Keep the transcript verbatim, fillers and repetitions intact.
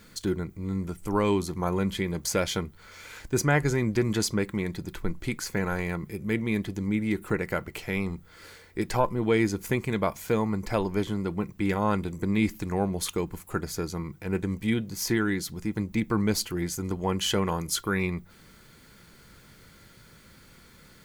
student and in the throes of my lynching obsession. This magazine didn't just make me into the Twin Peaks fan I am, it made me into the media critic I became. It taught me ways of thinking about film and television that went beyond and beneath the normal scope of criticism, and it imbued the series with even deeper mysteries than the ones shown on screen.